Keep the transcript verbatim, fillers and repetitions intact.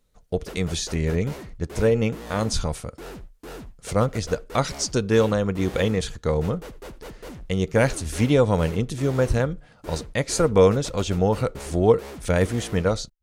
Op de investering de training aanschaffen. Frank is de achtste deelnemer die op één is gekomen. En je krijgt de video van mijn interview met hem als extra bonus als je morgen voor vijf uur 's middags